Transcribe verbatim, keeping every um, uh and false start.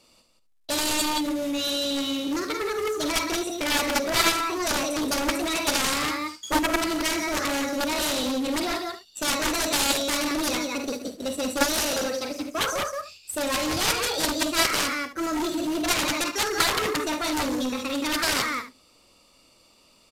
Eh, no recuerdo cómo se llama la actriz, pero la productora como de, de una señora que va un poco más entrando a la vida de niño mayor, se da cuenta de que está en la unidad, se decide divorciar de su esposo, se va de viaje y empieza a, como dice, literalmente a todos lados a pasear por el mundo mientras también trabaja